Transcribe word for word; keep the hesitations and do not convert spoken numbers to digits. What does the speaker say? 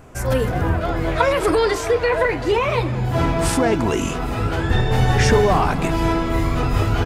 Sleep. I'm never going to sleep ever again! Fragley. Shorag.